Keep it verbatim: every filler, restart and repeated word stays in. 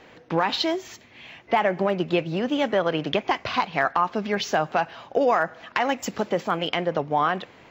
brushes that are going to give you the ability to get that pet hair off of your sofa, or I like to put this on the end of the wand